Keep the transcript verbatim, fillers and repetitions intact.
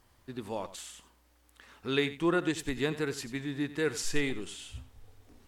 de votos. Leitura do expediente recebido de terceiros.